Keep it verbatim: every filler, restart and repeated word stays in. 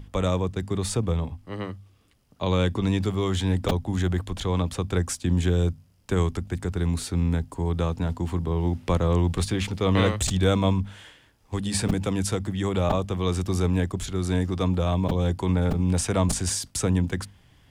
zapadávat jako do sebe, no. Mm-hmm. Ale jako není to vyloženě kalkul, že bych potřeboval napsat track s tím, že tyjo, tak teďka tady musím jako dát nějakou fotbalovou paralelu. Prostě když mi to tam nějak mm. přijde, mám, hodí se mi tam něco takového dát a vyleze to ze mě jako přirozeně, jak to tam dám, ale jako ne, nesedám si s psaním textu